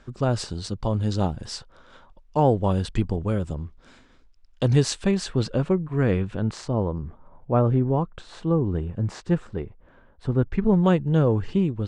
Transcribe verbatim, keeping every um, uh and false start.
glasses upon his eyes. All wise people wear them. And his face was ever grave and solemn, while he walked slowly and stiffly, so that people might know he was